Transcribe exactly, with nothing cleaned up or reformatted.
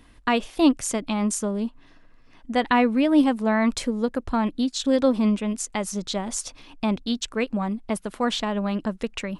"I think," said Anne slowly, "that I really have learned to look upon each little hindrance as a jest, and each great one as the foreshadowing of victory."